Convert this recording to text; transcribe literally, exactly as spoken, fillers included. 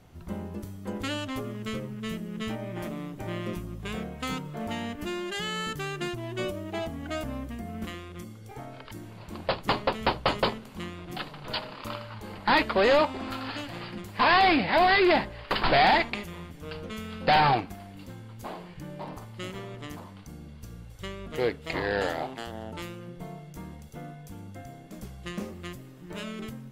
Hi, Cleo. Hi, how are you? Back? Down. Good girl.